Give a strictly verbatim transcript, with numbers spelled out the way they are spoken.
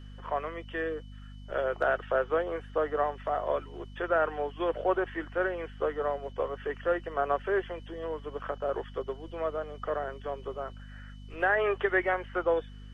خانومی که در فضای اینستاگرام فعال بود، چه در موضوع خود فیلتر اینستاگرام، اتاق فکرایی که منافعشون توی این موضوع به خطر افتاده بود اومدن این کار رو انجام دادن. نه این که بگم صدا